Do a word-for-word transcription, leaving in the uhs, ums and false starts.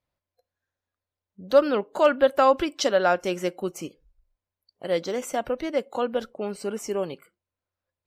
Domnul Colbert a oprit celelalte execuții. Regele se apropie de Colbert cu un surâs ironic.